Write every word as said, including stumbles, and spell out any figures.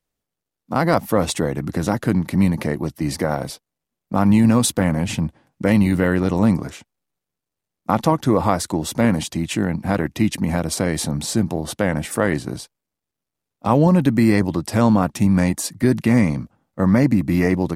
I got frustrated because I couldn't communicate with these guys. I knew no Spanish, and they knew very little English. I talked to a high school Spanish teacher and had her teach me how to say some simple Spanish phrases. I wanted to be able to tell my teammates, "good game," or maybe be able to